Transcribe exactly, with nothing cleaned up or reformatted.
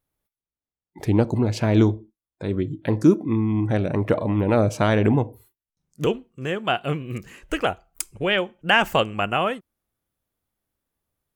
thì nó cũng là sai luôn. Tại vì ăn cướp hay là ăn trộm là nó là sai rồi đúng không? Đúng, nếu mà um, tức là well, đa phần mà nói